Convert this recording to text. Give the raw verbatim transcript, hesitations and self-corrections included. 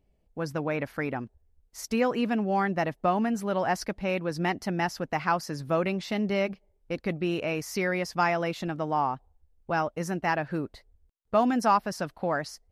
was the way to freedom. Steele even warned that if Bowman's little escapade was meant to mess with the House's voting shindig, it could be a serious violation of the law. Well, isn't that a hoot? Bowman's office, of course,